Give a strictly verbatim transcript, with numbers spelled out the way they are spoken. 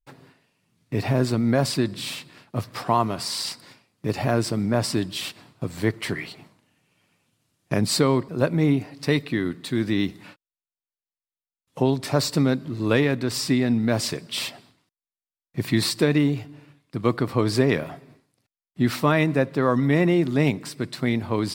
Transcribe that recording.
It has a message of promise. It has a message of victory. And so let me take you to the Old Testament Laodicean message. If you study the book of Hosea, you find that there are many links between Hosea